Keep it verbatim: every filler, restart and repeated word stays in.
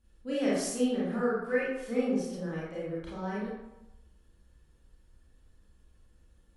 "We have seen and heard great things tonight," they replied.